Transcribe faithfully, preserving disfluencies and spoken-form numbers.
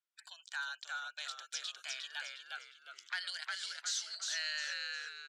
con tanto Roberto Zitella. Allora, allora su eh,